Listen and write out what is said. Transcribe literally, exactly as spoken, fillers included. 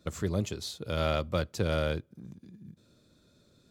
of free lunches. Uh, but uh,